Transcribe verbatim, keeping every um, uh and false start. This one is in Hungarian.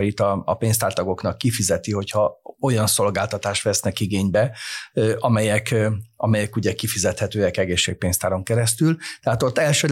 itt a, a pénztártagoknak kifizeti, hogyha olyan szolgáltatást vesznek igénybe, amelyek, amelyek ugye kifizethetőek egészségpénztáron keresztül. Tehát ott első